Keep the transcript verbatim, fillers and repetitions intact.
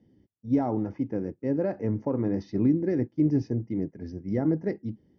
Hi ha una fita de pedra en forma de cilindre de quinze centímetres de diàmetre i